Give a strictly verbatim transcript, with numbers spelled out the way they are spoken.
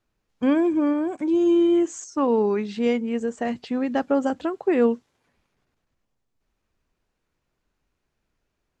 Uhum, isso. Higieniza certinho e dá pra usar tranquilo.